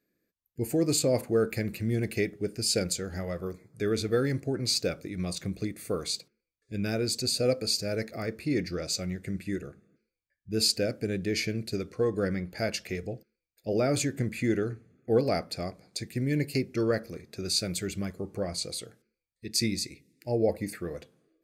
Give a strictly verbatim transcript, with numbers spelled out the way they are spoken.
Before the software can communicate with the sensor, however, there is a very important step that you must complete first, and that is to set up a static I P address on your computer. This step, in addition to the programming patch cable, allows your computer or laptop to communicate directly to the sensor's microprocessor. It's easy. I'll walk you through it.